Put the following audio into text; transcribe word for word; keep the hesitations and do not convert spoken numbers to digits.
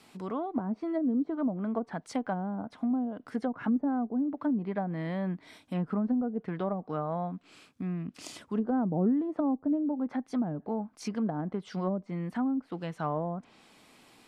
으로 맛있는 음식을 먹는 것 자체가 정말 그저 감사하고 행복한 일이라는 예 그런 생각이 들더라고요. 음 우리가 멀리서 큰 행복을 찾지 말고 지금 나한테 주어진 상황 속에서